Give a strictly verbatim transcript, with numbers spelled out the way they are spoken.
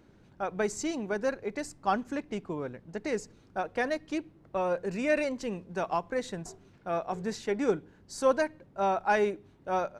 uh, by seeing whether it is conflict equivalent. That is, uh, can I keep uh, rearranging the operations uh, of this schedule so that uh, I uh,